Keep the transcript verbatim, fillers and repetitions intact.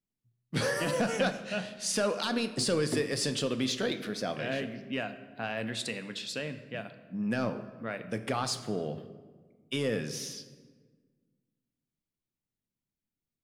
So, I mean, so is it essential to be straight for salvation? Uh, yeah, I understand what you're saying. Yeah. No. Right. The gospel is